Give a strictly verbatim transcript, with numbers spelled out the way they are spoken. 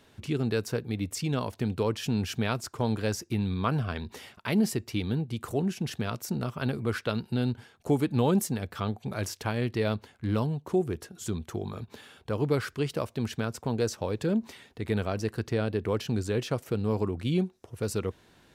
derzeit Mediziner auf dem Deutschen Schmerzkongress in Mannheim. Eines der Themen, die chronischen Schmerzen nach einer überstandenen Covid neunzehn Erkrankung als Teil der Long-Covid-Symptome. Darüber spricht auf dem Schmerzkongress heute der Generalsekretär der Deutschen Gesellschaft für Neurologie, Professor Doktor